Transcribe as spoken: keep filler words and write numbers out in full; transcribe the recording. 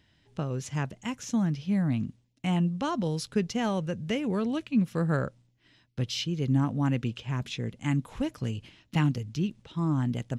Hippos have excellent hearing, and Bubbles could tell that they were looking for her. But she did not want to be captured and quickly found a deep pond at the